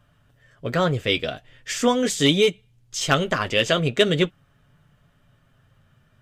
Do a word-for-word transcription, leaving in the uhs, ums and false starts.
我告诉你飞哥，双十一强打折商品根本就